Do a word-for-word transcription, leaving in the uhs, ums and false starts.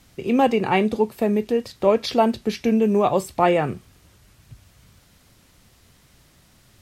immer den Eindruck vermittelt, Deutschland bestünde nur aus Bayern.